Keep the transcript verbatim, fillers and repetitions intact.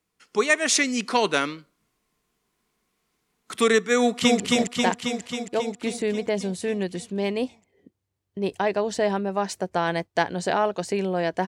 Pojawia się Nikodem, który był kim, kim, kim, kim, kim, joku kysyy, miten sun synnytys meni, niin aika useinhan me vastataan, että no se alkoi silloin ja tä.